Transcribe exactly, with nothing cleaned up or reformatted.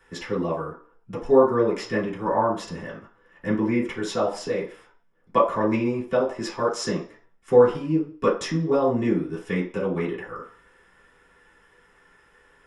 her lover, the poor girl extended her arms to him, and believed herself safe. But Carlini felt his heart sink, for he but too well knew the fate that awaited her.